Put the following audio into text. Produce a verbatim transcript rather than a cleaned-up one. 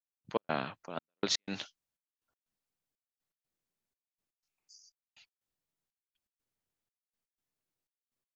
para, para andar al cien.